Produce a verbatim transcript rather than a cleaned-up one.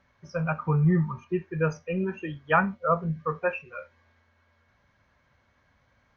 ist ein Akronym und steht für das englische Young Urban Professional.